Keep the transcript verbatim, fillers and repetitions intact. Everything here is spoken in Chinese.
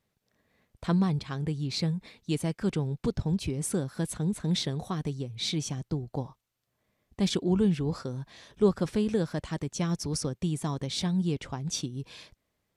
他漫长的一生也在各种不同角色和层层神话的掩饰下度过。但是无论如何，洛克菲勒和他的家族所缔造的商业传奇，